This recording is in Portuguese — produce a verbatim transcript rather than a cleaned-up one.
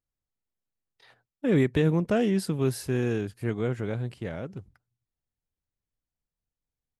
Eu ia perguntar isso, você chegou a jogar ranqueado?